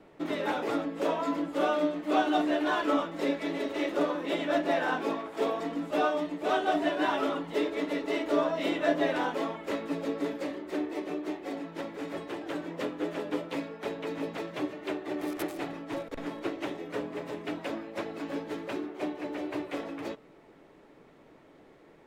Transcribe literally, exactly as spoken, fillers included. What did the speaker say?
Son, son, son los enanos chiquitititos y veteranos. Son, son, son los enanos chiquitititos y veteranos.